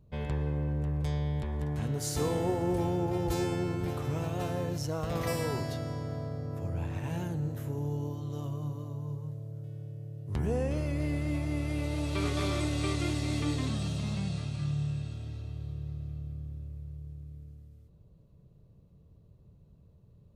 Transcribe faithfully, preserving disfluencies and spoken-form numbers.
And the soul cries out for a handful of rain.